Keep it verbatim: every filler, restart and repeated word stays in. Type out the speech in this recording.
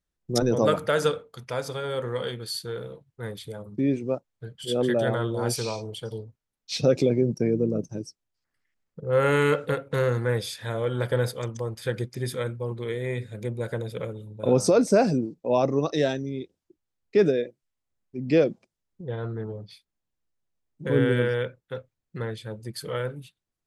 ماني والله طبعا. كنت عايز أ- كنت عايز اغير رأيي بس آه، ماشي يا عم. مفيش بقى. ش- يلا يا شكلنا عم اللي حاسب على ماشي. المشاريع. شكلك انت كده اللي هتحاسب. آه آه آه ماشي، هقول لك انا سؤال بقى. انت جبت لي سؤال برضو، ايه هجيب لك انا سؤال هو آه، السؤال سهل، هو على الرنا... يعني كده يعني الجاب. يا عم ماشي. قول لي يلا. آه آه ماشي، هديك سؤال.